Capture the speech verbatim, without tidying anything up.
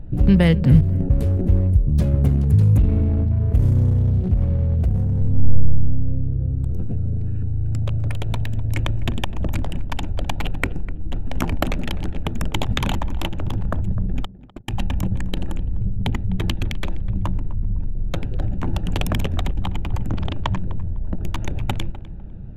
Welten.